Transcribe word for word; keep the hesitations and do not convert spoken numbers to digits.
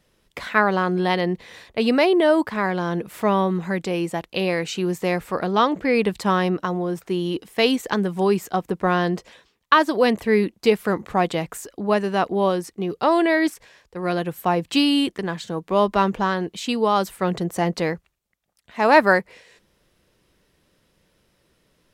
Carolan Lennon. Now, you may know Carolan from her days at Ayr. She was there for a long period of time and was the face and the voice of the brand as it went through different projects, whether that was new owners, the rollout of five G, the National Broadband Plan. She was front and centre. However,